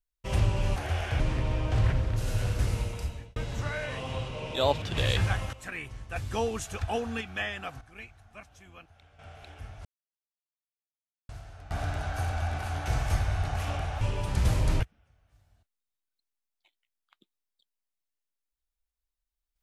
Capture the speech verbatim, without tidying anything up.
Off today. Victory that goes to only men of great virtue and